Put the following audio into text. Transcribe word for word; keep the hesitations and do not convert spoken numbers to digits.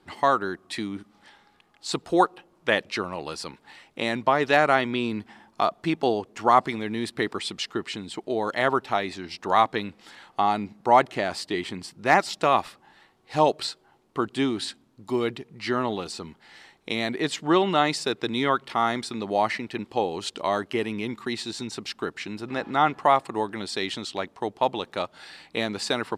harder to support that journalism. And by that I mean uh, people dropping their newspaper subscriptions or advertisers dropping on broadcast stations. That stuff helps produce good journalism. And it's real nice that the New York Times and the Washington Post are getting increases in subscriptions, and that nonprofit organizations like ProPublica and the Center for